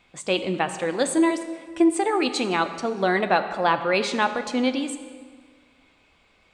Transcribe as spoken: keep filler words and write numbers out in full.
State investor listeners, consider reaching out to learn about collaboration opportunities